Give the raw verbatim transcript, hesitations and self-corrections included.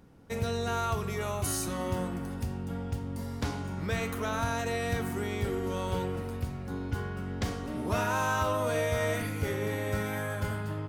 Sing aloud your song, make right every wrong while we're here.